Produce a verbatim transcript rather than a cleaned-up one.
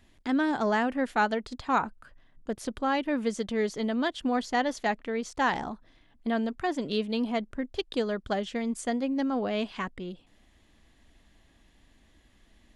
Emma allowed her father to talk, but supplied her visitors in a much more satisfactory style, and on the present evening had particular pleasure in sending them away happy.